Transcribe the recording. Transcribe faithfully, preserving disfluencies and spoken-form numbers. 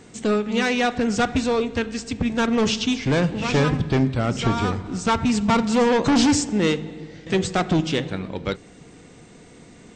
To ja, ja ten zapis o interdyscyplinarności źle się w tym teatrze dzieje. Zapis bardzo korzystny w tym statucie. Ten obecny